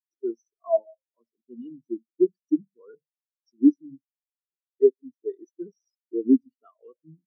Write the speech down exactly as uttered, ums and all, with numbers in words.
ist es auch aus Unternehmenssicht wirklich sinnvoll zu wissen, wer ist, wer ist es, wer will sich da outen